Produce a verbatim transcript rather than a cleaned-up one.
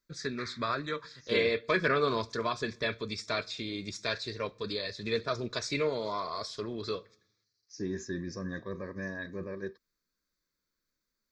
se non sbaglio, Sì. e poi però non ho trovato il tempo di starci, di starci troppo dietro, è diventato un casino assoluto. Sì, sì, bisogna guardarne, guardarle